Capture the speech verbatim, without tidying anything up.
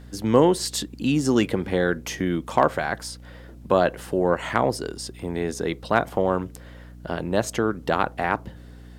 is most easily compared to Carfax, but for houses. It is a platform, uh, Nestor dot app.